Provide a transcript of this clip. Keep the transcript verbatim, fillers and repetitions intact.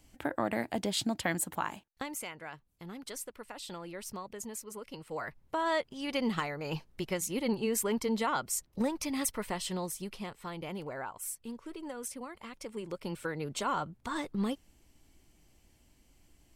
Per order, additional terms apply. I'm Sandra, and I'm just the professional your small business was looking for. But you didn't hire me because you didn't use LinkedIn Jobs. LinkedIn has professionals you can't find anywhere else, including those who aren't actively looking for a new job, but might